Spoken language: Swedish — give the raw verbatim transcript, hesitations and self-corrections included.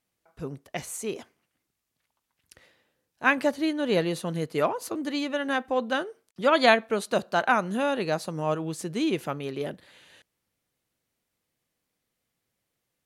punkt se. Ann-Katrin Noreliusson heter jag som driver den här podden. Jag hjälper och stöttar anhöriga som har O C D i familjen.